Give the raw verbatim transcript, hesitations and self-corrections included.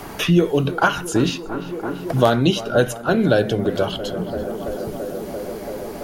vierundachtzig war nicht als Anleitung gedacht.